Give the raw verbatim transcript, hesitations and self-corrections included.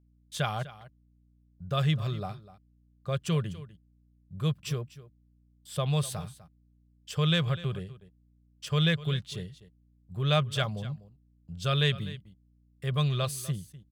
ଚାଟ୍, ଦହିଭଲ୍ଲା, କଚୋଡ଼ି, ଗୁପଚୁପ୍, ସମୋସା, ଛୋଲେ ଭଟୁରେ, ଛୋଲେ କୁଲ୍‌ଚେ, ଗୁଲାବ୍ ଜାମୁନ୍, ଜଲେବି ଏବଂ ଲସ୍ସି